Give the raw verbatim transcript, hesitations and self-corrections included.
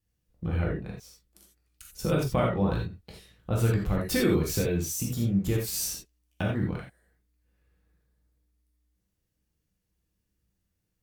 my hardness. So that's part one. Let's look at part two. It says seeking gifts everywhere.